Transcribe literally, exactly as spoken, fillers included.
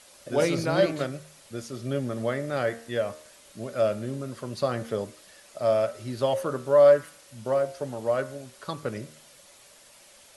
This Wayne is Knight. Newman. This is Newman. Wayne Knight. Yeah, uh, Newman from Seinfeld. Uh, he's offered a bribe bribe from a rival company